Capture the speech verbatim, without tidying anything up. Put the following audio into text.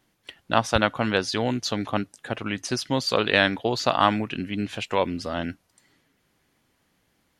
Nach seiner Konversion zum Katholizismus soll er in großer Armut in Wien verstorben sein.